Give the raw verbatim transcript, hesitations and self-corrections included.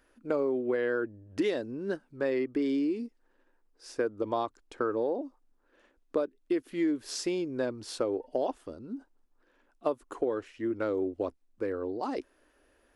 know where din may be," said the Mock Turtle. "But if you've seen them so often, of course you know what they're like."